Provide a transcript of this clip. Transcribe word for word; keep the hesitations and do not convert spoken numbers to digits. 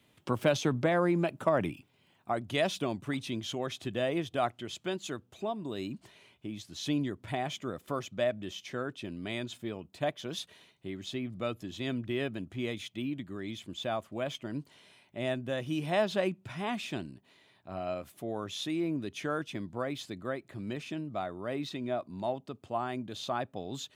Professor Barry McCarty. Our guest on Preaching Source today is Doctor Spencer Plumlee. He's the senior pastor of First Baptist Church in Mansfield, Texas. He received both his M Div and P H D degrees from Southwestern, and uh, he has a passion uh, for seeing the church embrace the Great Commission by raising up multiplying disciples